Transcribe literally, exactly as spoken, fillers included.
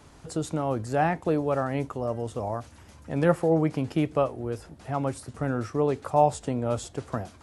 Lets us know exactly what our ink levels are, and therefore we can keep up with how much the printer is really costing us to print.